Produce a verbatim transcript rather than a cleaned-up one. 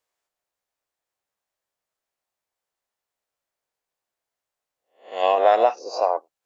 آه لا، لحظة صعبة.